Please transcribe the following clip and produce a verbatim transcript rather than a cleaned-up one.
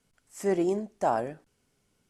förintar